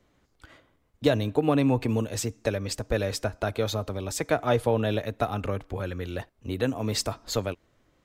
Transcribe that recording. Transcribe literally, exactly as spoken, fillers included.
Ja niin kuin moni muukin mun esittelemistä peleistä, tämäkin on saatavilla sekä iPhoneille että Android-puhelimille niiden omista sovelluksista.